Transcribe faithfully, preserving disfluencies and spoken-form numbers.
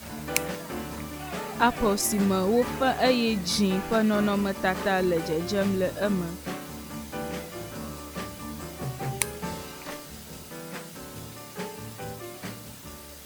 Aƒe si me woƒe eye dzĩ ƒe nɔnɔmetata le dzedzem le eme.